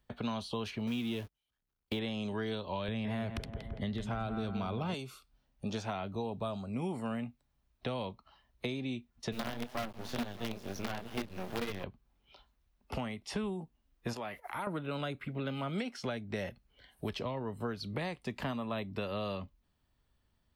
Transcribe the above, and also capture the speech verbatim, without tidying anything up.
happen on social media, it ain't real or it ain't happening. And just how I live my life and just how I go about maneuvering, dog, eighty to ninety-five percent of things is not hitting the web. Point two is like, I really don't like people in my mix like that, which all reverts back to kind of like the, uh,